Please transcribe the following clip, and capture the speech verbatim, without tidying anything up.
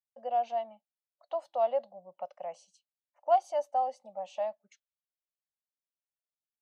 гаражами, кто в туалет губы подкрасить. В классе осталась небольшая кучка.